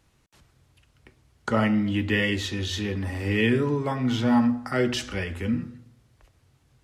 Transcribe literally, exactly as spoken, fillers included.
Kan je deze zin heel langzaam uitspreken?